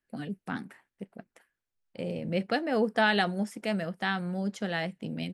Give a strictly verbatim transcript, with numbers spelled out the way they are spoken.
con el punk, te cuento. Eh, después me gustaba la música y me gustaba mucho la vestimenta.